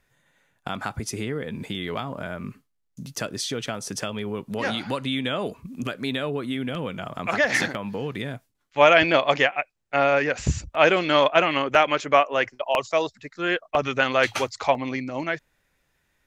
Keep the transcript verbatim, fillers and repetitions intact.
I'm happy to hear it and hear you out. Um, you t- this is your chance to tell me what what, yeah. you, what do you know. Let me know what you know, and I'm happy okay. to stick on board. Yeah. What I know. Okay. Uh, yes. I don't know. I don't know that much about like the Oddfellows particularly, other than like what's commonly known. I.